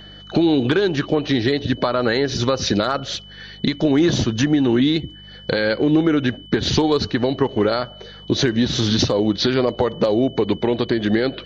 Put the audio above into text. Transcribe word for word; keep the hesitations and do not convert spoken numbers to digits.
com um grande contingente de paranaenses vacinados e, com isso, diminuir é, o número de pessoas que vão procurar os serviços de saúde, seja na porta da U P A, do pronto atendimento